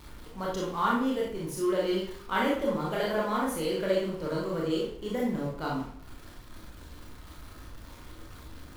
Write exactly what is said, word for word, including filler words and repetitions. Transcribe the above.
மற்றும் ஆன்மீகத்தின் சூழலில் அனைத்து மங்களகரமான செயல்களையும் தொடங்குவதே இதன் நோக்கம்.